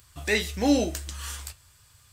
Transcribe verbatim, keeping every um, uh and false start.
Bitch, move!